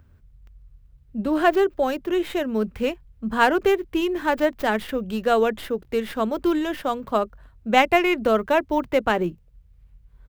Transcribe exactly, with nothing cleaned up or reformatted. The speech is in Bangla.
দুহাজার পঁয়ত্রিশের মধ্যে ভারতের তিন হাজার চারশো গিগাওয়াট শক্তির সমতুল্য সংখ্যক ব্যাটারির দরকার পড়তে পারে।